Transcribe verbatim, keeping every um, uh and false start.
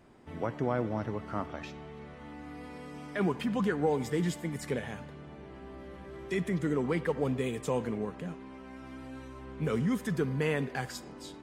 What do I want to accomplish? And when people get wrong is they just think it's gonna happen. They think they're gonna wake up one day and it's all gonna work out. No, you have to demand excellence.